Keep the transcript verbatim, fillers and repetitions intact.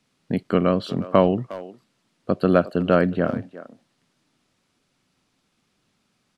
Nicholas and Paul, but the latter died young.